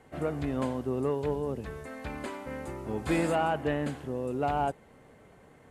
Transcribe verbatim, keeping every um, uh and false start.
Dentro al mio dolore, dove va dentro la